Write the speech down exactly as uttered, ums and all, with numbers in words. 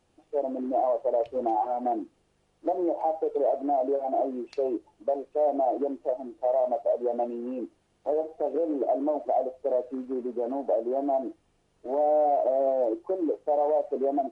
أكثر من مئة وثلاثين عاما لم يحقق لأبناء اليمن أي شيء، بل كان يمتهن كرامة اليمنيين ويستغل الموقع الاستراتيجي لجنوب اليمن وكل ثروات اليمن